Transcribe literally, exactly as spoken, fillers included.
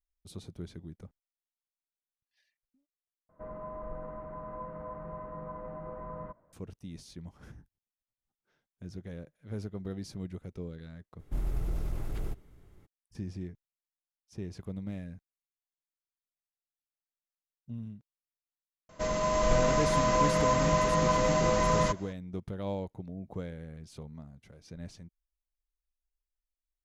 Non so se tu hai seguito. Fortissimo. Penso che, penso che è un bravissimo giocatore, ecco. Sì, sì. Sì, secondo me... Mm. Adesso in questo momento specifico lo sto seguendo, però comunque, insomma, cioè, se ne è sentito